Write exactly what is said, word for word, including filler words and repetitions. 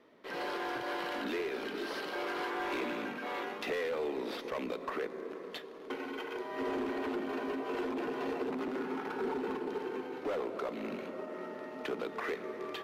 lives in Tales from the Crypt. Welcome to the Crypt.